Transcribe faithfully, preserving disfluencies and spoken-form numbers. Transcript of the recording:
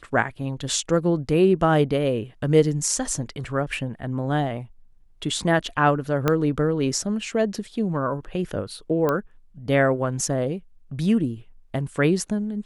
nerve-wracking to struggle day by day amid incessant interruption and melee, to snatch out of the hurly-burly some shreds of humor or pathos, or, dare one say, beauty, and phrase them in